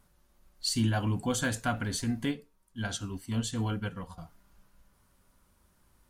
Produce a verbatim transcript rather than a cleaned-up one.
Si la glucosa está presente, la solución se vuelve roja.